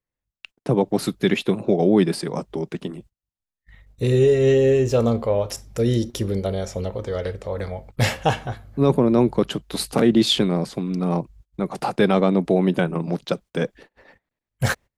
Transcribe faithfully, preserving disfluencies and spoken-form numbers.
タバコ吸ってる人の方が多いですよ、圧倒的に。えー、じゃあなんか、ちょっといい気分だね。そんなこと言われると、俺も。だからなんかちょっとスタイリッシュな、そんな、なんか縦長の棒みたいなの持っちゃって、